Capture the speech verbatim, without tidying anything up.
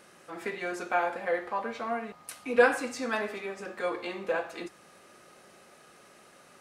videos about the Harry Potter genre. You don't see too many videos that go in depth into